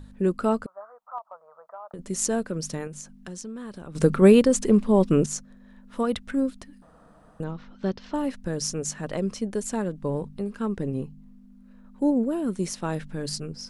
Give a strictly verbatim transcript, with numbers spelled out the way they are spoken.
Lukács very properly regarded the circumstance as a matter of the greatest importance, for it proved enough that five persons had emptied the salad bowl in company. Who were these five persons?